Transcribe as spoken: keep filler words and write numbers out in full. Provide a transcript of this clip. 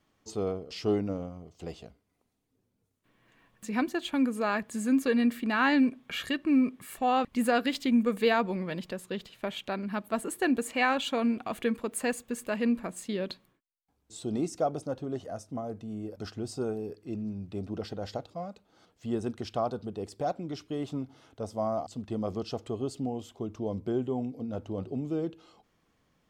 schöne Fläche. Sie haben es jetzt schon gesagt, Sie sind so in den finalen Schritten vor dieser richtigen Bewerbung, wenn ich das richtig verstanden habe. Was ist denn bisher schon auf dem Prozess bis dahin passiert? Zunächst gab es natürlich erstmal die Beschlüsse in dem Duderstädter Stadtrat. Wir sind gestartet mit Expertengesprächen. Das war zum Thema Wirtschaft, Tourismus, Kultur und Bildung und Natur und Umwelt.